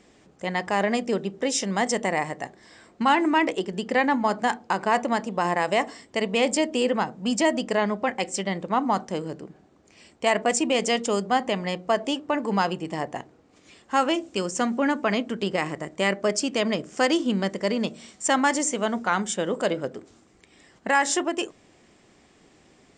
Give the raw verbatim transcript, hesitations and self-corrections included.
તેના કારણે તેઓ ડિપ્રેશનમાં જતા રહ્યા હતા. માંડ માંડ એક દીકરાના મોતના આઘાતમાંથી બહાર આવ્યા ત્યારે બે હજાર તેરમાં બીજા દીકરાનું પણ એક્સિડન્ટમાં મોત થયું હતું. ત્યાર પછી બે હજાર ચૌદમાં તેમણે પતિ પણ ગુમાવી દીધા હતા. હવે તેઓ સંપૂર્ણપણે તૂટી ગયા હતા. ત્યાર પછી તેમણે ફરી હિંમત કરીને સમાજ સેવાનું કામ શરૂ કર્યું હતું. રાષ્ટ્રપતિ